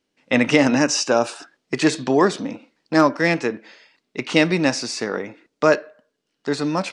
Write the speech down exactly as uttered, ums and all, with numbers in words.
And again, that stuff, it just bores me. Now, granted, it can be necessary, but there's a much